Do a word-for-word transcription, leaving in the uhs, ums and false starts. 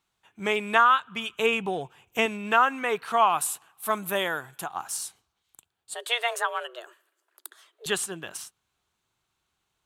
may not be able, and none may cross from there to us. So two things I want to do. Just in this.